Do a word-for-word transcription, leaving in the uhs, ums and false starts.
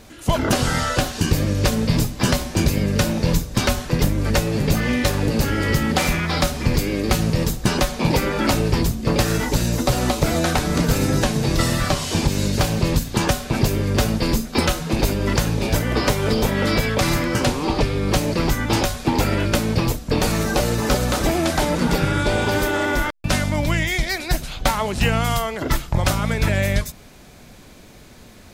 Young, my mom and dad